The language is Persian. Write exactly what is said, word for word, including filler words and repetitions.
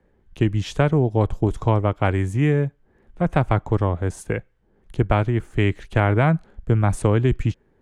که بیشتر اوقات خودکار و غریزیه و تفکر آهسته که برای فکر کردن به مسائل پیش